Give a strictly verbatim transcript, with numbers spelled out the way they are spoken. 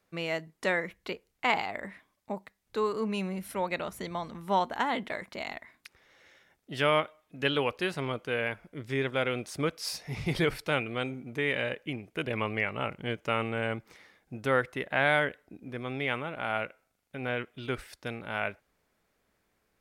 med dirty air. Och då är min fråga då, Simon, vad är dirty air? Ja, det låter ju som att det virvlar runt smuts i luften, men det är inte det man menar. Utan eh, dirty air, det man menar är när luften är